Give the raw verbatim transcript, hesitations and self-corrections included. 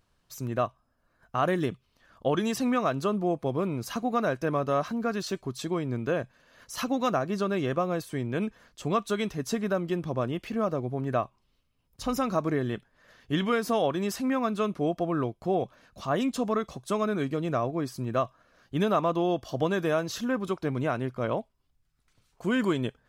없습니다. 아렐님, 어린이 생명안전보호법은 사고가 날 때마다 한 가지씩 고치고 있는데 사고가 나기 전에 예방할 수 있는 종합적인 대책이 담긴 법안이 필요하다고 봅니다. 천상 가브리엘님, 일부에서 어린이 생명안전보호법을 놓고 과잉 처벌을 걱정하는 의견이 나오고 있습니다. 이는 아마도 법원에 대한 신뢰 부족 때문이 아닐까요? 구일구이 님,